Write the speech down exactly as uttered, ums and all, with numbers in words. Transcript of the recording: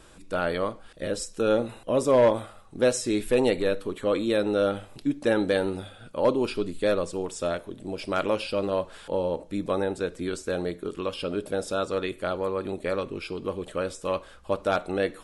Ezt az a veszély fenyeget, hogyha ilyen ütemben adósodik el az ország, hogy most már lassan a, a pé i bé, a nemzeti össztermék lassan ötven százalékával vagyunk eladósodva, hogyha ezt a határt meg